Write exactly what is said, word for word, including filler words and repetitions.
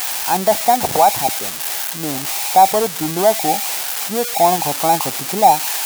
understand what happened means तापर बिलुआ को किए कौन घटना घटी